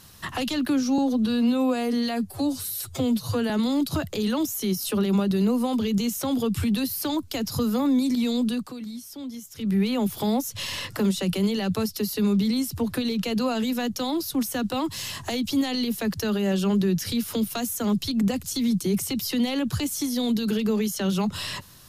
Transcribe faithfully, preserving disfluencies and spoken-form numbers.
À quelques jours de Noël, la course contre la montre est lancée. Sur les mois de novembre et décembre, plus de cent quatre-vingts millions de colis sont distribués en France. Comme chaque année, la Poste se mobilise pour que les cadeaux arrivent à temps sous le sapin. À Épinal, les facteurs et agents de tri font face à un pic d'activité exceptionnel. Précision de Grégory Sergent.